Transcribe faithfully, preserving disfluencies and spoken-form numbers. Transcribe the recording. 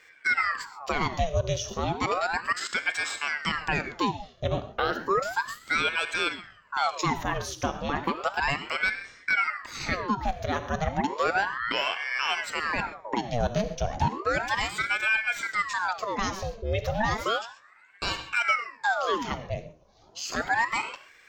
তাতে ওদের সম্পূর্ণ স্ট্যাটাস মানতে এবং এরপর দিন মিউচুয়াল ফান্ড স্টক মার্কেট থেকে লেনদেনে সকল ক্ষেত্রে আপনাদের বৃদ্ধি হবে বৃদ্ধি হতে চলবে। মিথুন রাশি কি থাকবে?